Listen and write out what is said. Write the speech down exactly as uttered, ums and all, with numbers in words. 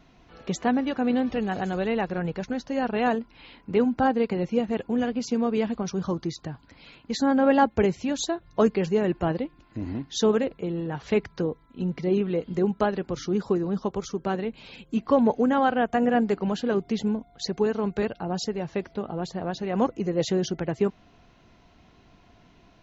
que está a medio camino entre la novela y la crónica. Es una historia real de un padre que decide hacer un larguísimo viaje con su hijo autista. Es una novela preciosa, hoy que es Día del Padre, uh-huh. sobre el afecto increíble de un padre por su hijo y de un hijo por su padre, y cómo una barrera tan grande como es el autismo se puede romper a base de afecto, a base, a base de amor y de deseo de superación.